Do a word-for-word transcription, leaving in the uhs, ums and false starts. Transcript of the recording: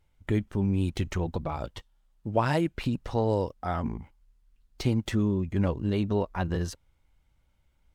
good for me to talk about why people um, tend to, you know, label others.